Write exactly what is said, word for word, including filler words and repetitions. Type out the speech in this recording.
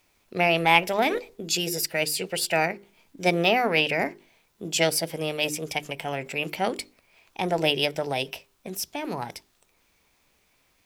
Mary Magdalene, Jesus Christ Superstar, the narrator, Joseph and the Amazing Technicolor Dreamcoat, and the Lady of the Lake in Spamalot.